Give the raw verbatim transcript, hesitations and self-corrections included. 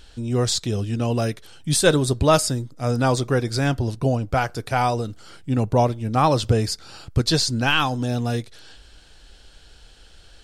your skill, you know, like you said, it was a blessing, uh, and that was a great example of going back to Cal and, you know, broadening your knowledge base. But just now, man, like